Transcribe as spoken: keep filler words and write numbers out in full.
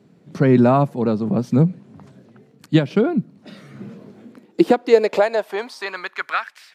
Pray Love oder sowas, ne? Ja, schön. Ich habe dir eine kleine Filmszene mitgebracht.